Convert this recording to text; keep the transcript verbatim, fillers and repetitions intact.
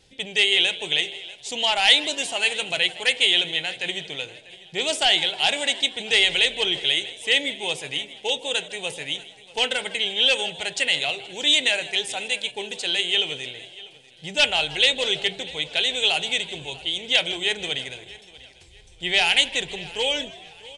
பிந்தைய இழப்புகளை சுமார் ஐம்பது சதவீதம் வரை குறைக்க இயலும் என தெரிவித்துள்ளது. விவசாயிகள் அறுவடைக்கு பிந்தைய விளைபொருட்களை சேமிப்பு வசதி, போக்குவரத்து வசதி போன்றவற்றில் நிலவும் பிரச்சனையால் உரிய நேரத்தில் சந்தைக்கு கொண்டு செல்ல இயலுவதில்லை. இதனால் விளைபொருள் கெட்டுப்போய் கழிவுகள் அதிகரிக்கும் போக்கு இந்தியாவில் உயர்ந்து வருகிறது. இவை அனைத்திற்கும் ட்ரோல்